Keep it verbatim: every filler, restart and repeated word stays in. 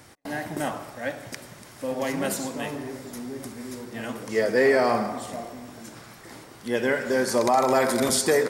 Knock him out, right? But why are you messing with me? You know? Yeah, they, um, yeah, there, there's a lot of lags. We're going to stay.